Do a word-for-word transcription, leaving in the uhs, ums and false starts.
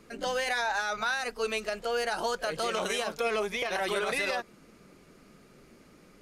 Me encantó ver a, a Marco y me encantó ver a Jota todos los días. Todos los días, pero yo no sé lo...